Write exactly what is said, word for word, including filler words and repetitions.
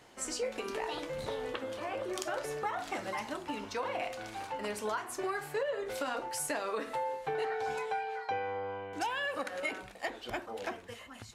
This is your goodie bag. Thank you. Okay, you're most welcome, and I hope you enjoy it. And there's lots more food, folks, so...